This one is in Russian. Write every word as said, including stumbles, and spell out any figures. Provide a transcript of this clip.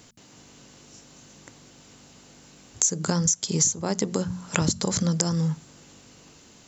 цыганские свадьбы ростов на дону